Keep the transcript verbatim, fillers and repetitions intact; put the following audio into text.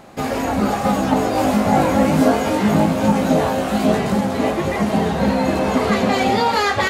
Hai người ưa